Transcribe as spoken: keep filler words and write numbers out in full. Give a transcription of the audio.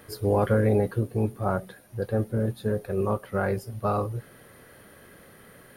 There is water in a cooking pot; the temperature cannot rise above